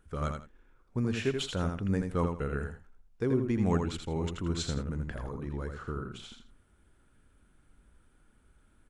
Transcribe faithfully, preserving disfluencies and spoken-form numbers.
thought when the ship stopped and they felt better, they would be more disposed to a sentimentality like hers.